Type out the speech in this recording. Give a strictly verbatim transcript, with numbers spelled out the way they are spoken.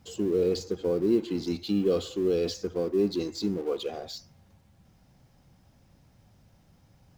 سوء استفاده فیزیکی یا سوء استفاده جنسی مواجه است.